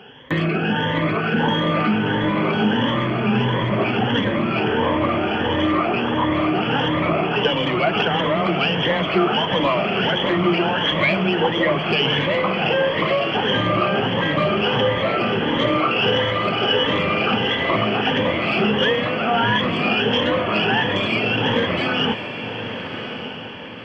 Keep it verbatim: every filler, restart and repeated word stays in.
W S R L Lancaster, Buffalo, Western New York's family radio station.